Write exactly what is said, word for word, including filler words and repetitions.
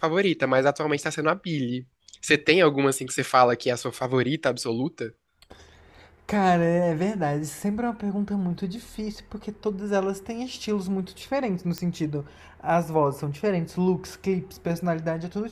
favorita, mas atualmente tá sendo a Billie. Você tem alguma assim que você fala que é a sua favorita absoluta? Cara, é verdade. Sempre é uma pergunta muito difícil, porque todas elas têm estilos muito diferentes, no sentido, as vozes são diferentes, looks, clipes, personalidade, é tudo